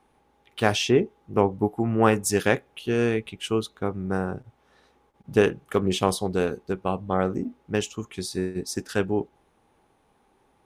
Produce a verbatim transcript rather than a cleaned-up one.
caché, donc beaucoup moins direct que quelque chose comme euh, de, comme les chansons de, de Bob Marley, mais je trouve que c'est c'est très beau.